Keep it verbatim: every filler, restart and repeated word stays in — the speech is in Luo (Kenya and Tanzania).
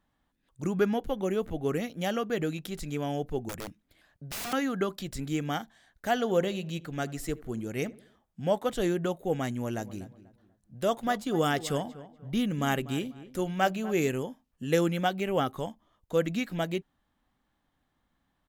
Grube mopogore opogore nyalo bedo gi kit ngima mopogore. Dhano yudo kit ngima kaluwore gi gik ma gisepuonjore, moko to yudo kuom anyuolagi. Dhok ma ji wacho, din margi, thum ma giwero, lewni ma girwako, kod gik ma gi